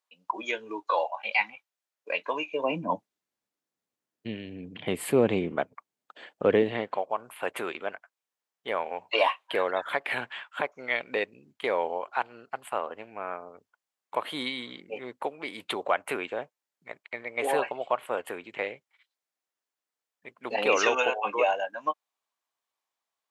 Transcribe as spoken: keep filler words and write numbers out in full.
của dân local hay ăn ấy. Bạn có biết cái quán nào không? Ừm, ngày xưa thì bạn ở đây hay có quán phở chửi bạn ạ. Kiểu Thế à? kiểu là khách khách đến kiểu ăn ăn phở nhưng mà có khi Ê, cũng bị chủ quán chửi cho ấy. Ngày, ngày, ngày xưa ôi, có một quán phở chửi như thế. Đúng là ngày kiểu xưa local còn luôn. giờ là nó mất